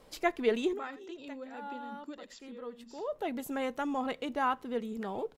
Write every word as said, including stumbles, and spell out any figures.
Teďka k vylíhnutí, tak uh, pod příbroučku, tak bychom je tam mohli i dát vylíhnout.